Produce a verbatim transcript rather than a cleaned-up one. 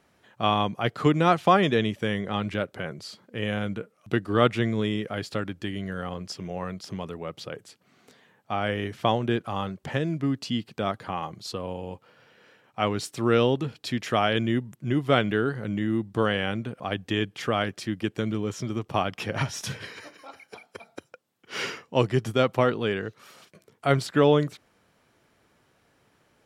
Um, I could not find anything on JetPens, and begrudgingly, I started digging around some more on some other websites. I found it on pen boutique dot com, so I was thrilled to try a new new vendor, a new brand. I did try to get them to listen to the podcast. I'll get to that part later. I'm scrolling. Th-